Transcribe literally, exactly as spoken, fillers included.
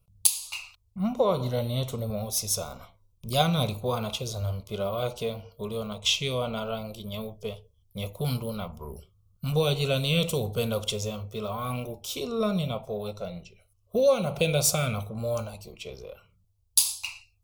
Mbwa wa jirani yetu ni mweusi sana. Jana alikuwa anacheza na mpira wake ulionakishiwa na rangi nyeupe, nyekundu na blue. Mbwa wa jirani yetu hupenda kuchezea mpira wangu kila ninapoweka nje. Huwa anapenda sana kumuona akiuchezea.